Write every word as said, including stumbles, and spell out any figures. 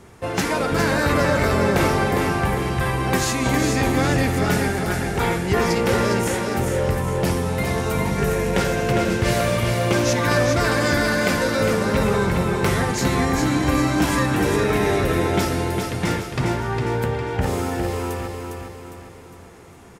She got a man, she using money fine, yes she does. She got a man, and she using it.